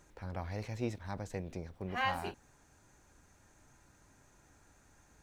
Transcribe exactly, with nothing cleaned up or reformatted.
ทางเราให้แค่ที่ สิบห้าเปอร์เซ็นต์ จริงครับคุณลูกค้า